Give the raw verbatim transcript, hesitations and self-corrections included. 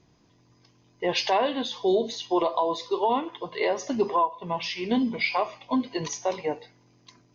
Der Stall des Hofs wurde ausgeräumt und erste gebrauchte Maschinen beschafft und installiert.